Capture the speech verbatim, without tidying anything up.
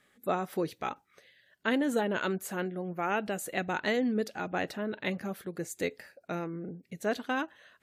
war furchtbar. Eine seiner Amtshandlungen war, dass er bei allen Mitarbeitern, Einkauf, Logistik ähm, et cetera